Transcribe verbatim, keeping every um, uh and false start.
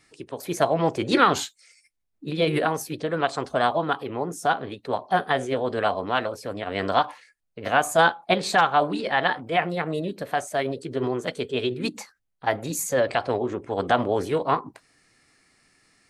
qui poursuit sa remontée. Dimanche, il y a eu ensuite le match entre la Roma et Monza, victoire un à zéro de la Roma, là aussi on y reviendra, grâce à El Shaarawy à la dernière minute face à une équipe de Monza qui était réduite à dix cartons rouges pour D'Ambrosio en